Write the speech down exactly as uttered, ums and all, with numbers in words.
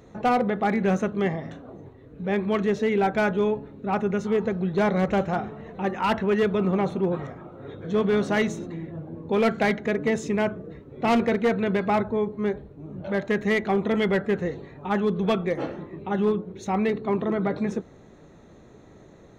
लगातार व्यापारी दहशत में है। बैंक मोड़ जैसे इलाका जो रात दस बजे तक गुलजार रहता था, आज आठ बजे बंद होना शुरू हो गया। जो व्यवसायी कॉलर टाइट करके सीना तान करके अपने व्यापार को में बैठते थे, काउंटर में बैठते थे, आज वो दुबक गए। आज वो सामने काउंटर में बैठने से